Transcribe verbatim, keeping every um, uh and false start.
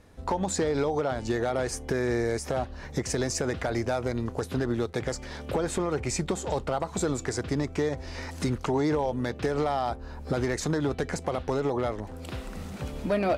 ¿Cómo se logra llegar a este, esta excelencia de calidad en cuestión de bibliotecas? ¿Cuáles son los requisitos o trabajos en los que se tiene que incluir o meter la, la dirección de bibliotecas para poder lograrlo? Bueno,